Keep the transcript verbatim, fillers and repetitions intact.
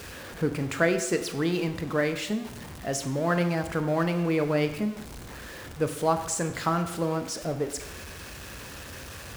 who can trace its reintegration as morning after morning we awaken, the flux and confluence of its